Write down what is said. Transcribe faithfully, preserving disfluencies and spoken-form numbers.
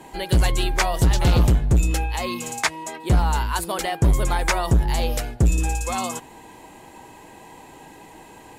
Niggas like D-Rose, ayy, ayy. Yeah, I smoke that booth with my bro, ayy, bro.